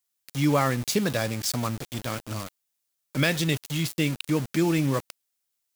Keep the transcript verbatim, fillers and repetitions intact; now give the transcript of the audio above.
you are intimidating someone but you don't know. Imagine if you think you're building rapport